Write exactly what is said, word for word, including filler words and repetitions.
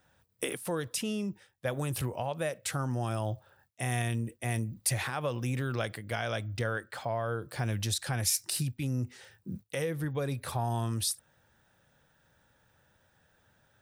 For a team that went through all that turmoil and and to have a leader like a guy like Derek Carr kind of just kind of keeping everybody calm.